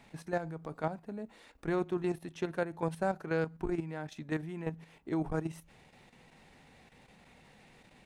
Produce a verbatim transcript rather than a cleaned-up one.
îți leagă păcatele, preotul este cel care consacră pâinea și devine Euharist.